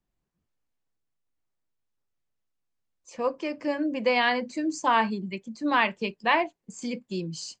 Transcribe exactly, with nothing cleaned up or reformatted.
Çok yakın. Bir de yani tüm sahildeki tüm erkekler slip giymiş.